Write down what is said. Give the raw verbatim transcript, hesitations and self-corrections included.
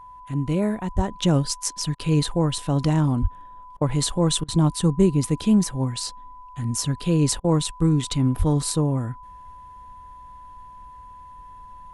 And there at that jousts Sir Kay's horse fell down, for his horse was not so big as the king's horse, and Sir Kay's horse bruised him full sore.